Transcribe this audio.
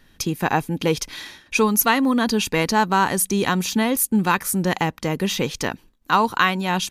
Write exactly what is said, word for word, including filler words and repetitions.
veröffentlicht. Schon zwei Monate später war es die am schnellsten wachsende App der Geschichte. Auch ein Jahr später